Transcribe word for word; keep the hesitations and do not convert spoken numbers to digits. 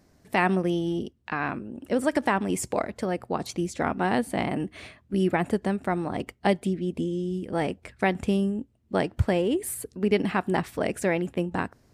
family, um, it was like a family sport to like watch these dramas, and we rented them from like a D V D like renting like place. We didn't have Netflix or anything back